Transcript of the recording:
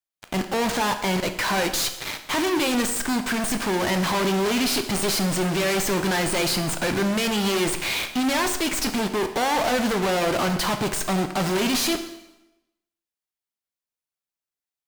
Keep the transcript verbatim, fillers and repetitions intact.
an author and a coach. Having been a school principal and holding leadership positions in various organisations over many years, he now speaks to people all over the world on topics of leadership,